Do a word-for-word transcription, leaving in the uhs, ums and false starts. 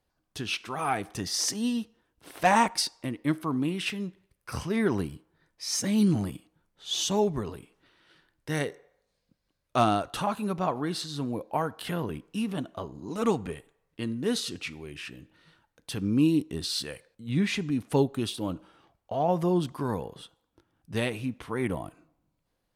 to strive to see facts and information clearly, sanely, soberly. That uh, talking about racism with R. Kelly, even a little bit in this situation, to me is sick. You should be focused on all those girls that he preyed on.